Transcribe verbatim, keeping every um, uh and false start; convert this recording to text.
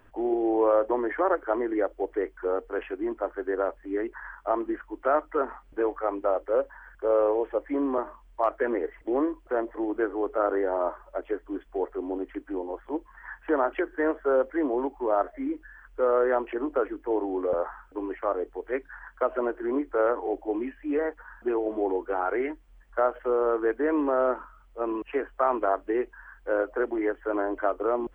Cu domnișoara Camelia Popec, președinta Federației, am discutat deocamdată că o să fim parteneri buni pentru dezvoltarea acestui sport în municipiul nostru și în acest sens primul lucru ar fi că i-am cerut ajutorul domnișoarei Popec ca să ne trimită o comisie de omologare ca să vedem în ce standarde trebuie să ne încadrăm